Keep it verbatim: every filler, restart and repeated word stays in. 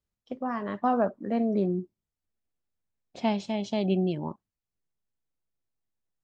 คิดว่านะเพราะแบบเล่นดินใช่ใช่ใช่ดินเหนียวอะ